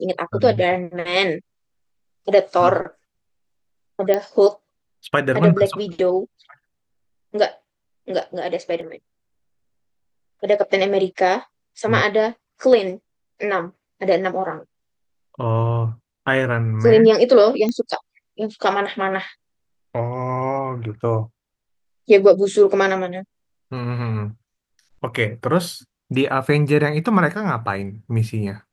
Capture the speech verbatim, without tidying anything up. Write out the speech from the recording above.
Ingat aku tuh ada Iron Man, ada Thor, ada Hulk, Spider-Man ada Black masuk. Widow. Enggak, enggak, enggak ada Spider-Man. Ada Captain America, sama hmm. ada Clint. Enam, ada enam orang. Oh, Iron Man. Clint yang itu loh, yang suka, yang suka manah-manah. Oh, gitu. Ya buat busur kemana-mana. Hmm. Oke, okay, terus di Avenger yang itu mereka ngapain misinya?